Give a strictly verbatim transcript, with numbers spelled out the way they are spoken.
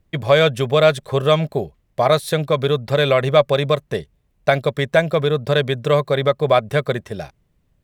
ଏହି ଭୟ ଯୁବରାଜ ଖୁର୍ରମଙ୍କୁ ପାରସ୍ୟଙ୍କ ବିରୁଦ୍ଧରେ ଲଢ଼ିବା ପରିବର୍ତ୍ତେ ତାଙ୍କ ପିତାଙ୍କ ବିରୁଦ୍ଧରେ ବିଦ୍ରୋହ କରିବାକୁ ବାଧ୍ୟ କରିଥିଲା ।